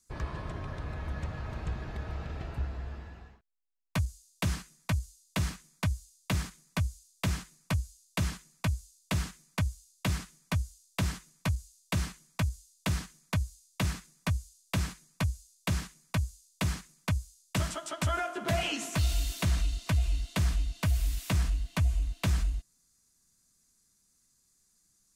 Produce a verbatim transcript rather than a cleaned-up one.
Turn up the bass!